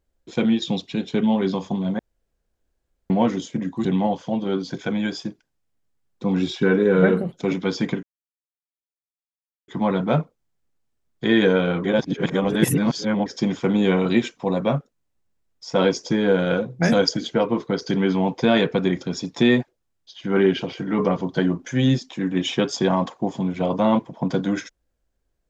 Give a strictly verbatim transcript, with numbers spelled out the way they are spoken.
familles sont spirituellement les enfants de ma mère. Moi, je suis du coup spirituellement enfant de, de cette famille aussi. Donc, j'y suis allé, euh, D'accord. enfin, j'ai passé quelques mois là-bas. Et euh, et là, si je regardais, c'était une famille euh, riche pour là-bas. Ça restait, euh, ça Ouais. restait super pauvre, quoi. C'était une maison en terre, il n'y a pas d'électricité. Si tu veux aller chercher de l'eau, il faut que tu ailles au puits. Si tu les chiottes, c'est un trou au fond du jardin. Pour prendre ta douche,